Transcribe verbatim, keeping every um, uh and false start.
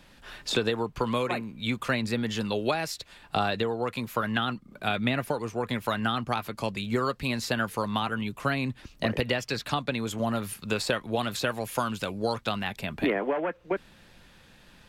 So they were promoting right. Ukraine's image in the West. Uh, they were working for a non. Uh, Manafort was working for a nonprofit called the European Center for a Modern Ukraine, and right. Podesta's company was one of the one of several firms that worked on that campaign. Yeah. Well, what what